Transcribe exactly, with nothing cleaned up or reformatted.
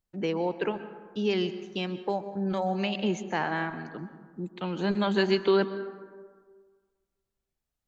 de otro y el tiempo no me está dando. Entonces, no sé si tú de